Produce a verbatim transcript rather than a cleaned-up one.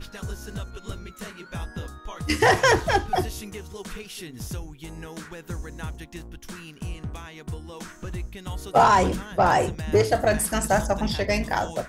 Now listen up and let me tell you about the part. Position gives location, so you know whether an object is between, in, by or below, but it can also. Vai, vai. Deixa pra descansar só quando chegar em casa.